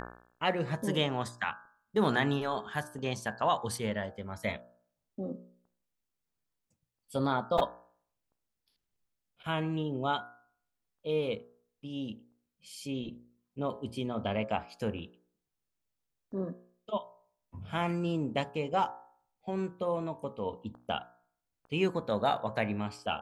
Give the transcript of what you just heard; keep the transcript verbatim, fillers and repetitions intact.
ある発うん、言をした。でも何を発言したかは教えられてません。うん、その後、犯人は A、B、C のうちの誰か一人うん、と、犯人だけが本当のことを言ったということが分かりました。